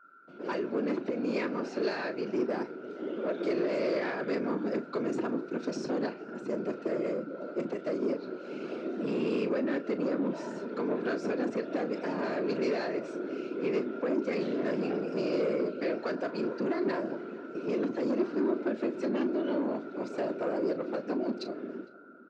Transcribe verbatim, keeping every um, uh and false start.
Algunas teníamos la habilidad, porque le habemos, comenzamos profesoras haciendo este, este taller. Y bueno, teníamos como profesora ciertas habilidades. Y después ya, eh, pero en cuanto a pintura, nada. Y en los talleres fuimos perfeccionándonos, o sea, todavía nos falta mucho.